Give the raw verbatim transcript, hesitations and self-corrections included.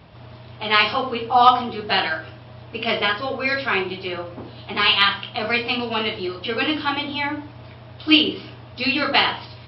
And I hope we all can do better, because that's what we're trying to do. And I ask every single one of you, if you're going to come in here, please do your best.